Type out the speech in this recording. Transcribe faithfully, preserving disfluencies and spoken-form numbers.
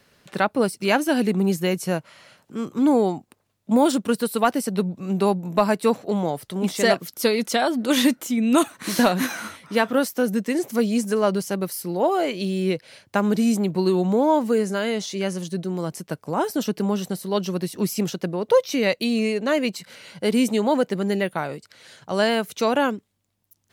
Трапилось. Я взагалі, мені здається, ну, можу пристосуватися до, до багатьох умов. Тому І що це я... в цей час дуже цінно. Так. Я просто з дитинства їздила до себе в село, і там різні були умови, знаєш, і я завжди думала, це так класно, що ти можеш насолоджуватись усім, що тебе оточує, і навіть різні умови тебе не лякають. Але вчора